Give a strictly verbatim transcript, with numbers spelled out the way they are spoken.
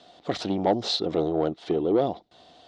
For three months, everything went fairly well.